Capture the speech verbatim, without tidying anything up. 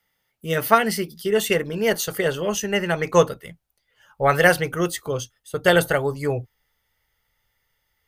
Η εμφάνιση και κυρίως η ερμηνεία της Σοφίας Βόσου είναι δυναμικότατη. Ο Ανδρέας Μικρούτσικος στο τέλος του τραγουδιού